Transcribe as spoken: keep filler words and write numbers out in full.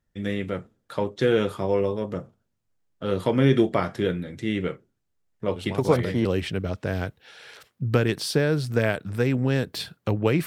ในแบบ culture เขาแล้วก็แบบเออเขาไม่ได้ดูป่าเถื่อนอย่างที่แบบเราคิด There's ไว้ speculation about that, but it says that they went away